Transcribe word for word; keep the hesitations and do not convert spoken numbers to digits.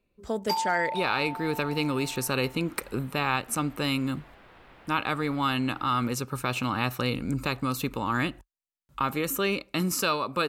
pulled the chart. Yeah, I agree with everything Alicia said. I think that something, not everyone um, is a professional athlete. In fact, most people aren't, obviously. And so, but